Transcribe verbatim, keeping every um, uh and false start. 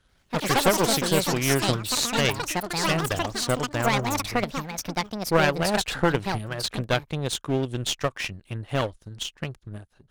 After several successful years on stage, Sandow settled down in London, where I last heard of him as conducting a school of instruction in health and strength methods.